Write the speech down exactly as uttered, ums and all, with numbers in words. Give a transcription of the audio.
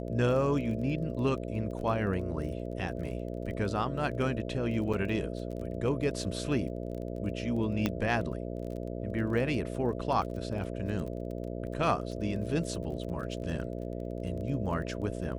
No, you needn't look inquiringly at me, because I'm not going to tell you what it is, but go get some sleep, which you will need badly, and be ready at four o'clock this afternoon, because the Invincibles march then, and you march with them.